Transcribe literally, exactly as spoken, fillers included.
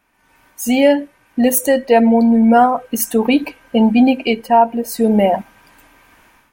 Siehe: Liste der Monuments historiques in Binic-Étables-sur-Mer.